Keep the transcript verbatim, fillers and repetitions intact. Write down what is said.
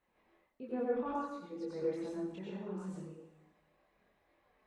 If your prostitutes were some generosity,